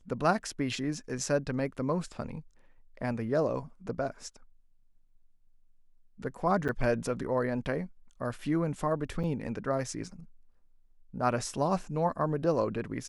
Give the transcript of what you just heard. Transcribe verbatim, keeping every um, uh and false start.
The black species is said to make the most honey, and the yellow the best. The quadrupeds of the Oriente are few and far between in the dry season. Not a sloth nor armadillo did we